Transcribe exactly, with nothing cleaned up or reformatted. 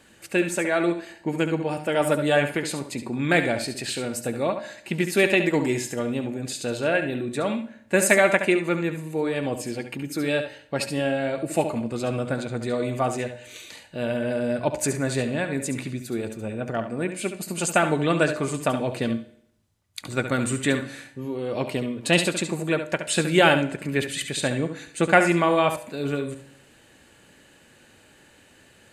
W tym serialu głównego bohatera zabijają w pierwszym odcinku. Mega się cieszyłem z tego. Kibicuję tej drugiej stronie, mówiąc szczerze, nie ludziom. Ten serial takie we mnie wywołuje emocje, że kibicuję właśnie ufokom, bo to żadna ten, że chodzi o inwazję e, obcych na ziemię, więc im kibicuję tutaj, naprawdę. No i po prostu przestałem oglądać, tylko rzucam okiem, że tak powiem, rzuciłem okiem. Część odcinków w ogóle tak przewijałem na takim, wiesz, przyspieszeniu. Przy okazji mała, że